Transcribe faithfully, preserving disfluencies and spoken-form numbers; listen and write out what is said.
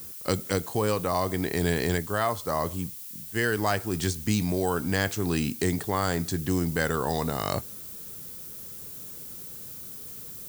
a, a quail dog and, and, a, and a grouse dog, he very likely just be more naturally inclined to doing better on uh